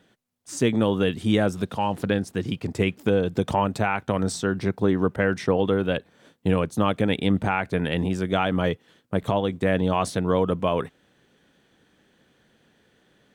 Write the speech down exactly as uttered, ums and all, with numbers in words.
signal that he has the confidence that he can take the the contact on his surgically repaired shoulder, that, you know, it's not going to impact. And, and he's a guy my, my colleague Danny Austin wrote about.